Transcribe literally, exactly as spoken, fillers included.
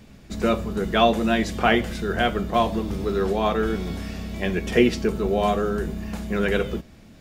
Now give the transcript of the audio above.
Stuff with the galvanized pipes are having problems with their water and, and the taste of the water. And, you know, they got to put